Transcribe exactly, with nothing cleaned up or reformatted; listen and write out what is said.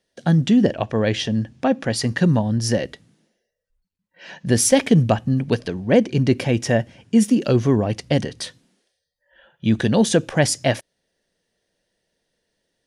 Undo that operation by pressing Command Z. The second button with the red indicator is the Overwrite Edit. You can also press F